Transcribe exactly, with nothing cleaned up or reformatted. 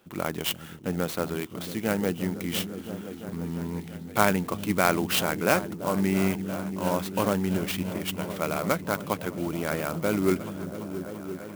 Lágyas negyven százalékos cigánymedjünk is, pálinka kiválóság lett, ami az aranyminősítésnek felel meg, tehát kategóriáján belül